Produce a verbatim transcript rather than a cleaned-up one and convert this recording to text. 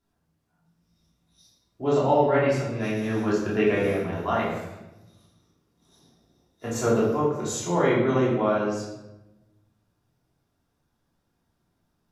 was already something I knew was the big idea of my life. And so the book, the story, really was